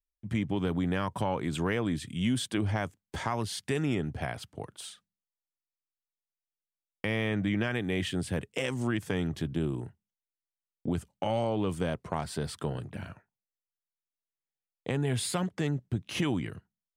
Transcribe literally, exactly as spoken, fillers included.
people that we now call Israelis used to have Palestinian passports. And the United Nations had everything to do with all of that process going down. And there's something peculiar